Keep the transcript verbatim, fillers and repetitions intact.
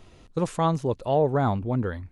Little Franz looked all around, wondering.